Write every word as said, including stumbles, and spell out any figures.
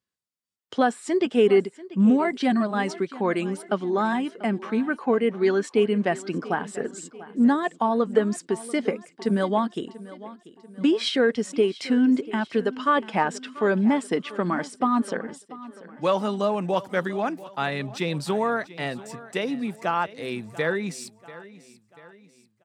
plus syndicated, more generalized recordings of live and pre-recorded real estate investing classes, not all of them specific to Milwaukee. Be sure to stay tuned after the podcast for a message from our sponsors. Well, hello and welcome, everyone. I am James Orr, and today we've got a very